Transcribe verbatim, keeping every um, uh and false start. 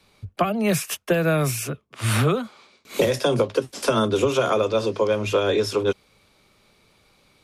Pan jest teraz w... Ja jestem w aptece na dyżurze, ale od razu powiem, że jest również